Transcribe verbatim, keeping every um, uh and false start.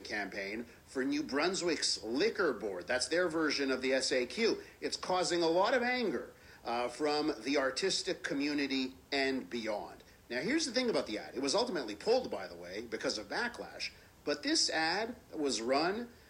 campaign for New Brunswick's liquor board. That's their version of the S A Q. It's causing a lot of anger uh, from the artistic community and beyond. Now, here's the thing about the ad. It was ultimately pulled, by the way, because of backlash. But this ad was run